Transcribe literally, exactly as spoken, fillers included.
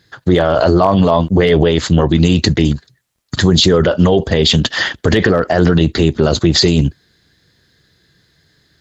We are a long, long way away from where we need to be to ensure that no patient, particular elderly people, as we've seen,